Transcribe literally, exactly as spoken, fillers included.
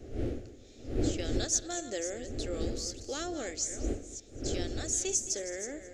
Jonah's mother throws flowers. Jonah's sister